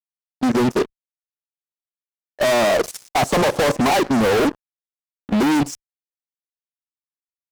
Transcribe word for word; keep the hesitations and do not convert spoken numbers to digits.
isn't it? Uh, as some of us might know, leads